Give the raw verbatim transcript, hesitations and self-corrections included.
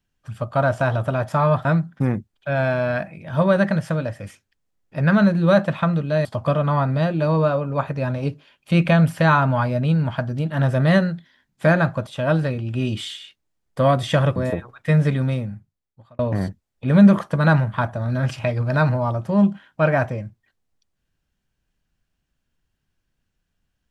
تفكرها سهلة طلعت صعبة، تمام. مم. آه هو ده كان السبب الأساسي. إنما أنا دلوقتي الحمد لله استقر نوعا ما، اللي هو بقى الواحد يعني إيه، في كام ساعة معينين محددين. أنا زمان فعلا كنت شغال زي الجيش، تقعد الشهر و- بالظبط. وتنزل يومين وخلاص. مم. اليومين دول كنت بنامهم، حتى ما بنعملش حاجة، بنامهم على طول وارجع تاني.